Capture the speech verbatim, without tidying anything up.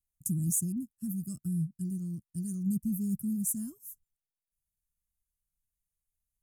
to racing. Have you got a, a little a little nippy vehicle yourself?